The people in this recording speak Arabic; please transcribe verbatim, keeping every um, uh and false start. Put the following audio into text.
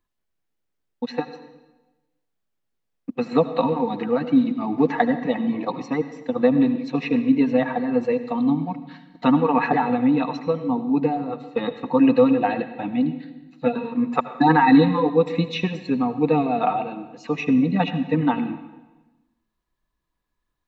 وس- بالظبط اه، هو دلوقتي موجود حاجات، يعني لو إساءة استخدام للسوشيال ميديا زي حالة زي التنمر. التنمر هو حالة عالمية أصلا موجودة في, في كل دول العالم، فاهماني؟ ف- فبناء عليه موجود فيتشرز موجودة على السوشيال ميديا عشان تمنع